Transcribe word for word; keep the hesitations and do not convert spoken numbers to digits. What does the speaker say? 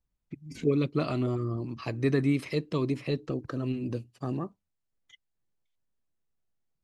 في ناس يقول لك لا انا محدده دي في حته ودي في حته والكلام ده، فاهمه؟